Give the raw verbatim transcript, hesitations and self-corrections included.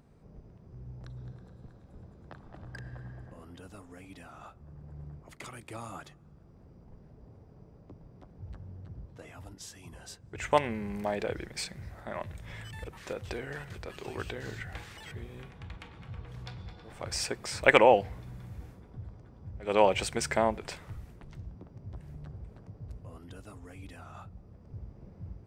Under the radar. I've got a guard. They haven't seen us. Which one might I be missing? Hang on. Got that there, got that over there. Three, four, five, six. I got all. I got all, I just miscounted. Under the radar.